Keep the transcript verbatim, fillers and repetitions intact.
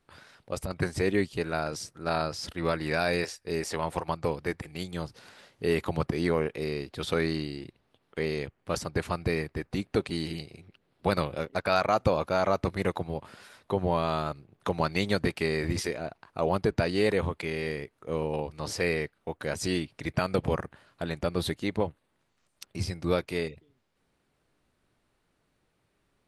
bastante en serio y que las, las rivalidades eh, se van formando desde niños. Eh, como te digo, eh, yo soy eh, bastante fan de, de TikTok y bueno, a, a cada rato, a cada rato miro como, como a, como a niños de que dice "A- aguante Talleres" o que, o no sé, o que así gritando por alentando a su equipo. Y sin duda que